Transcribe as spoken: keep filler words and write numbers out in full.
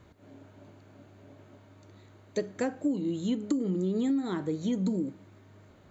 так какую еду мне не надо еду